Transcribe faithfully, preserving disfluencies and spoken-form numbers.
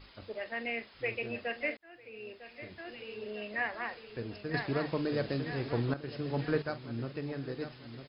Corazones pequeñitos estos y, estos y nada más. Pero ustedes que iban con media con una pensión completa no tenían derecho, ¿no?